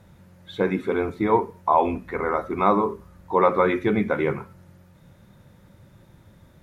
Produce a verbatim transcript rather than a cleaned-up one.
Se diferenció, aunque relacionado, con la tradición italiana.